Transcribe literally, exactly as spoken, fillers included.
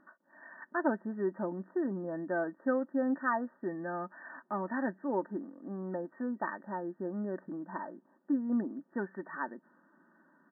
阿斗其实从去年的秋天开始呢，哦，他的作品，嗯，每次一打开一些音乐平台，第一名就是他的。